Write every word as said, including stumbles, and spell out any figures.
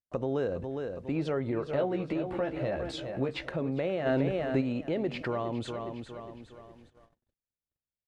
of the lid. These are your L E D print heads, which command the image drums